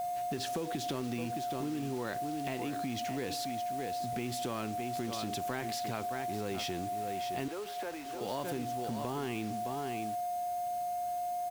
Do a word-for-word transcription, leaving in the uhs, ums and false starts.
that's focused on the focused on women who are women at who increased are risk, at increased risk based on, based for instance, a FRAX calculation, calculation. And those studies will often will combine, combine